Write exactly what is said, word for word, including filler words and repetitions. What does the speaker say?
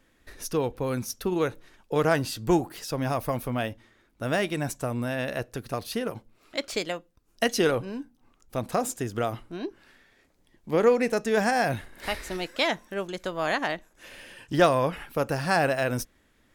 står på en stor orange bok som jag har framför mig. Den väger nästan ett och ett halvt kilo. Ett kilo. Ett kilo. Mm. Fantastiskt bra. Mm. Vad roligt att du är här. Tack så mycket. Roligt att vara här. Ja, för att det här är en